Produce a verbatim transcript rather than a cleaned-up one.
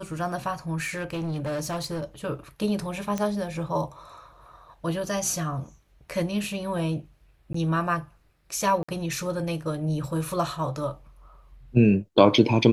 主张的发同事给你的消息的，就给你同事发消息的时候，我就在想，肯定是因为你妈妈下午跟你说的那个你回复了好的，嗯，导致他这么